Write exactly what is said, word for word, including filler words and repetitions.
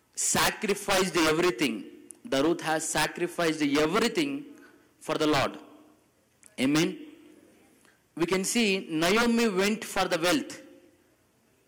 sacrificed everything. The Ruth has sacrificed everything for the Lord. Amen. We can see Naomi went for the wealth.